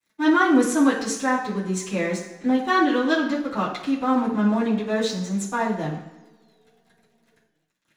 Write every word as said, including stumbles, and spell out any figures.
My mind was somewhat distracted with these cares, and I found it a little difficult to keep on with my morning devotions in spite of them.